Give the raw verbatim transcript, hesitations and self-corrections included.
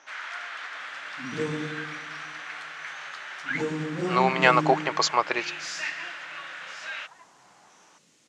Ну, у меня на кухне посмотреть.